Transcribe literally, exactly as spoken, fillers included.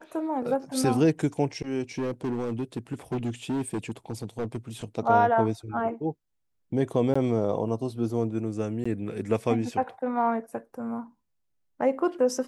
Exactement, C'est exactement. vrai que quand tu, tu es un peu loin d'eux, tu es plus productif et tu te concentres un peu plus sur ta carrière Voilà, professionnelle et ouais. tout. Mais quand même, euh, on a tous besoin de nos amis et de, et de la famille surtout. Exactement, exactement. Bah écoute, ce